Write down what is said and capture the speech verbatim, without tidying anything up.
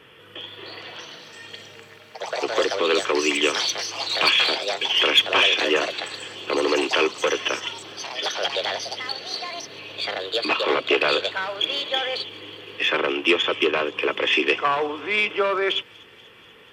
El cuerpo del caudillo pasa, traspasa ya la monumental puerta. Bajo la piedad, esa grandiosa piedad que la preside. Caudillo de